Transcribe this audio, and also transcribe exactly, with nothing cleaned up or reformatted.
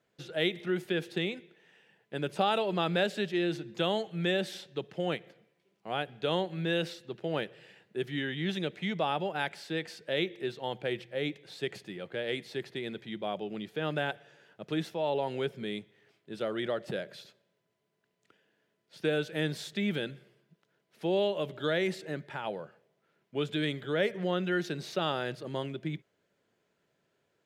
eight through fifteen. And the title of my message is Don't Miss the Point. All right, don't miss the point. If you're using a Pew Bible, Acts six eight is on page eight sixty, okay? eight sixty in the Pew Bible. When you found that, uh, please follow along with me as I read our text. It says, "And Stephen, full of grace and power, was doing great wonders and signs among the people.